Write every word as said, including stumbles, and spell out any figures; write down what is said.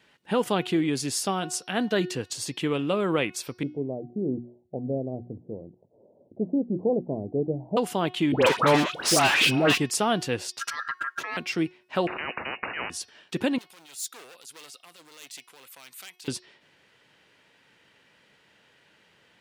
Health I Q uses science and data to secure lower rates for people like you on their life insurance. To see if you qualify, go to health I Q dot com slash naked scientist. Actually, health is, depending upon your score as well as other related qualifying factors.